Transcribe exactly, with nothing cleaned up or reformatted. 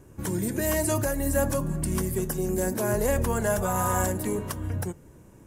Kulibenzo organiza pokuti fetinga kale pona bantu.